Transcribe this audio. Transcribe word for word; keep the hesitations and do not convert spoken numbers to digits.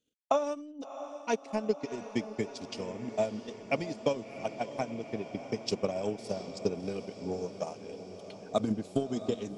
Um, I can look at it big picture, John. Um, I mean, it's both. I, I can look at it big picture, but I also am still a little bit raw about it. I mean, before we get into